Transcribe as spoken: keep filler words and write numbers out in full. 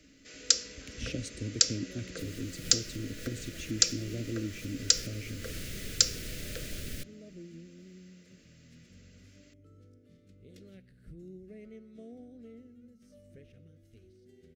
Shasta became active in supporting the constitutional revolution of Persia.